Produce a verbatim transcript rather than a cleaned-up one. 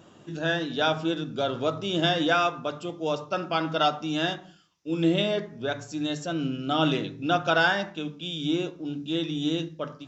हैं या फिर गर्भवती हैं या बच्चों को स्तनपान कराती हैं, उन्हें वैक्सीनेशन न लें न कराएं, क्योंकि ये उनके लिए प्रति